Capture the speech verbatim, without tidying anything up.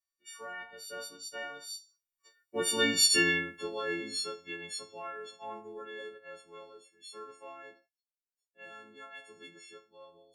Track assessment status, which leads to delays of getting suppliers onboarded as well as recertified, and uh, at the leadership level.